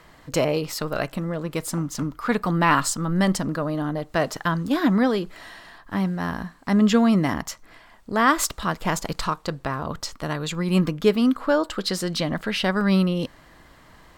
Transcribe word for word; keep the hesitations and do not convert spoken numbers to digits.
day so that I can really get some some critical mass, some momentum going on it. But um, yeah, I'm really, I'm uh, I'm enjoying that. Last podcast I talked about that I was reading The Giving Quilt, which is a Jennifer Chiaverini